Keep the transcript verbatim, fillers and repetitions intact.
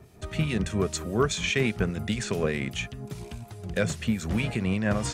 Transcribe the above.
S P into its worst shape in the diesel age. S P's weakening and its